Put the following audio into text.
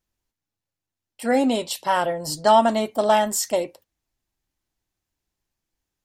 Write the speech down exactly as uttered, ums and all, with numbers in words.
Drainage patterns dominate the landscape.